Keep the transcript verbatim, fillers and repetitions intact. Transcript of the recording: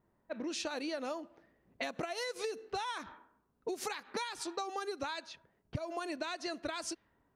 é bruxaria, não. É para evitar o fracasso da humanidade, que a humanidade entrasse